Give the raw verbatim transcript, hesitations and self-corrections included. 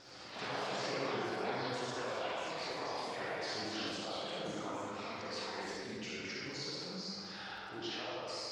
Solutions are in context-based intelligent systems, which help us